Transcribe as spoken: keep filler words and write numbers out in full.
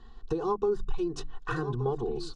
They are both paint and models.